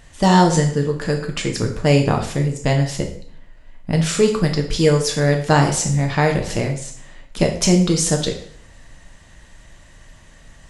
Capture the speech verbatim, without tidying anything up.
Thousand little coquetries were played off for his benefit, and frequent appeals for advice in her heart affairs kept tender subject